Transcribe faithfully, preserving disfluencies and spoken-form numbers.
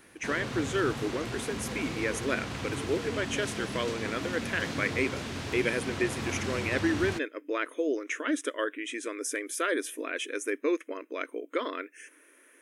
to try and preserve the one percent speed he has left, but is woken by Chester following another attack by Ava. Ava has been busy destroying every remnant of Black Hole and tries to argue she's on the same side as Flash, as they both want Black Hole gone,